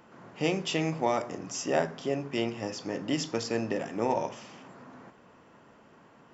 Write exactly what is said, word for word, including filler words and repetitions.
Heng Cheng Hwa and Seah Kian Peng has Met This Person that I know of